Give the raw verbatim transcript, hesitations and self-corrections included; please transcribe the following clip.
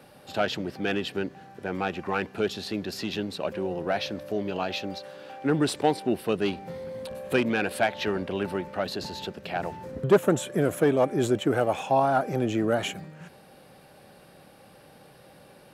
Consultation with management of our major grain purchasing decisions. I do all the ration formulations, and I'm responsible for the feed manufacture and delivery processes to the cattle. The difference in a feedlot is that you have a higher energy ration.